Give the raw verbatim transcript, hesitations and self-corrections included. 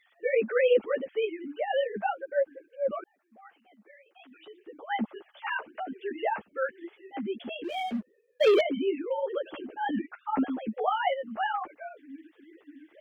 Very grave were the figures gathered about the birth of Nurgle next morning, and very anxious the glances cast on Sir Jasper as he came in, late as usual, looking uncommonly blithe and well.